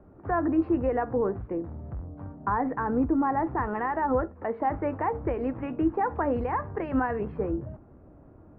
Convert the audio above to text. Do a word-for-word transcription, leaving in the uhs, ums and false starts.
तो अगदी शिगेला पोहोचते. आज आम्ही तुम्हाला सांगणार आहोत अशाच एका सेलिब्रिटीच्या पहिल्या प्रेमाविषयी.